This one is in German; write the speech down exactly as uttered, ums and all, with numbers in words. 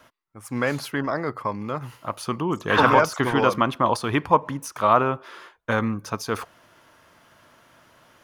Das ist im Mainstream angekommen, ne? Absolut. Ja, ich habe auch das Gefühl, geworden. dass manchmal auch so Hip-Hop-Beats gerade, ähm, das hat's ja